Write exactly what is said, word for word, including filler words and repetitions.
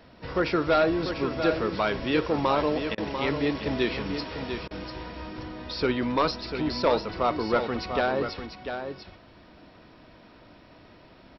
Pressure values will differ by vehicle model and ambient conditions, so you must consult the proper reference guides